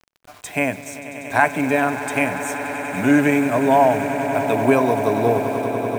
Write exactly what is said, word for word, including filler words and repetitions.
Tents, packing down tents, moving along at the will of the Lord.